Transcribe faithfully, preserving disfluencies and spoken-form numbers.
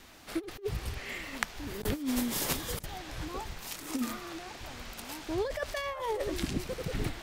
Look at that!